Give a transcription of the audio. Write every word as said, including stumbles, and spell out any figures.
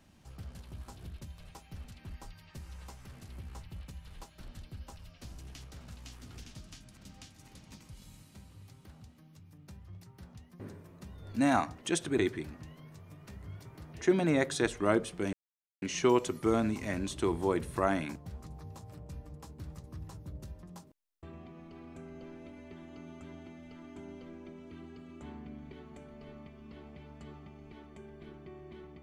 Now, just a bit of keeping. Trim any excess ropes, being sure to burn the ends to avoid fraying.